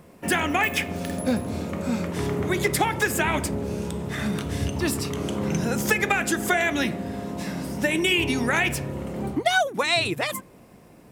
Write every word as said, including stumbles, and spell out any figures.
Down, Mike! We can talk this out! Just think about your family. They need you, right? No way! That's...